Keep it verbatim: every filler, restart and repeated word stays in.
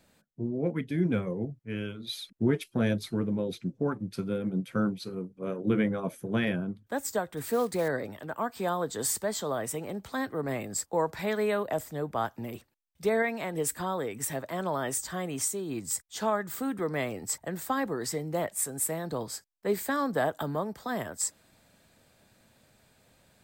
What we do know is which plants were the most important to them in terms of uh, living off the land. That's Doctor Phil Daring, an archaeologist specializing in plant remains, or paleoethnobotany. Daring and his colleagues have analyzed tiny seeds, charred food remains, and fibers in nets and sandals. They found that among plants,